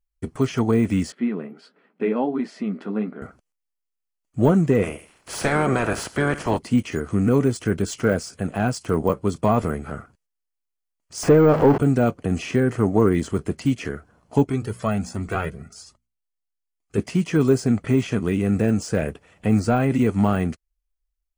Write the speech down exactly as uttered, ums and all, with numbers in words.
To push away these feelings, they always seem to linger. One day, Sarah met a spiritual teacher who noticed her distress and asked her what was bothering her. Sarah opened up and shared her worries with the teacher, hoping to find some guidance. The teacher listened patiently and then said, "Anxiety of mind